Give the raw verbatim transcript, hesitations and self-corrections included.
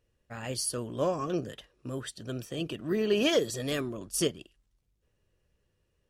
Rise so long that most of them think it really is an Emerald City.